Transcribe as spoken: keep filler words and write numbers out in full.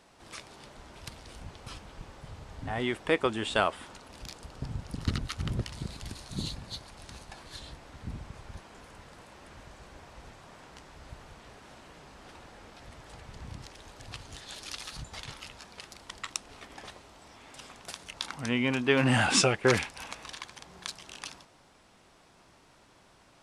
Now you've pickled yourself. What are you gonna do now, sucker?